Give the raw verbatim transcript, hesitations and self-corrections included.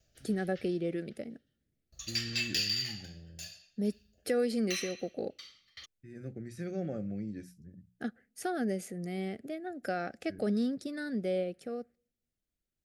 好きなだけ入れるみたいな。えー、いいね。めっちゃ美味しいんですよ、ここ。えー、なんか店構えもいいですね。あ、そうですね。で、なんか結構人気なんで、京